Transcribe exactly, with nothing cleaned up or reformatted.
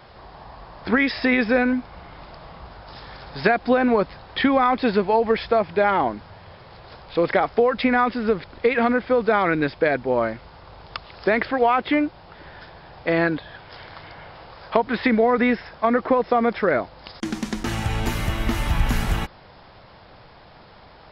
Three season Zeppelin with two ounces of overstuffed down. So it's got fourteen ounces of eight hundred fill down in this bad boy. Thanks for watching, and hope to see more of these underquilts on the trail.